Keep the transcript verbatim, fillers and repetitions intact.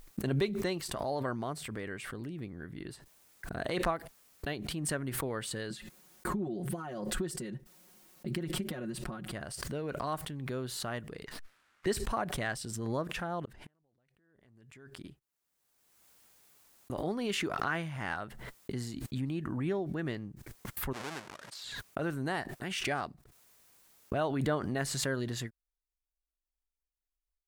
And a big thanks to all of our monster baiters for leaving reviews. Uh, A P O C nineteen seventy-four says, "Cool, vile, twisted. I get a kick out of this podcast, though it often goes sideways. This podcast is the love child of Hannibal Lecter and the Jerky. The only issue I have is you need real women for the women parts. Other than that, nice job." Well, we don't necessarily disagree.